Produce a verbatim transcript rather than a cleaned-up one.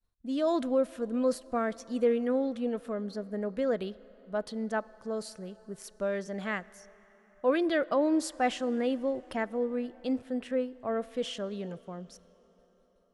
The old were for the most part either in old uniforms of the nobility, buttoned up closely with spurs and hats, or in their own special naval, cavalry, infantry, or official uniforms.